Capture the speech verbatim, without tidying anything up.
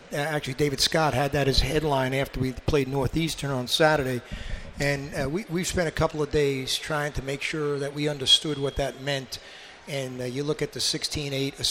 Actually, David Scott had that as headline after we played Northeastern on Saturday. And uh, we, we've spent a couple of days trying to make sure that we understood what that meant. And uh, you look at the sixteen eight